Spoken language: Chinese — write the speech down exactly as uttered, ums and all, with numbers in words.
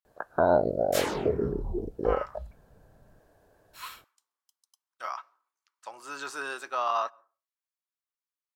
对吧？总之就是这个